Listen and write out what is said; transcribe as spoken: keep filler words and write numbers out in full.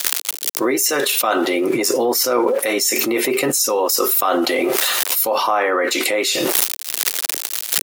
Research funding is also a significant source of funding for higher education.